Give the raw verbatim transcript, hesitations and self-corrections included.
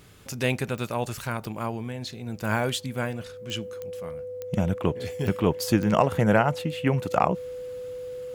Te denken dat het altijd gaat om oude mensen in een tehuis die weinig bezoek ontvangen. Ja, dat klopt. Dat klopt. Het zit in alle generaties, jong tot oud.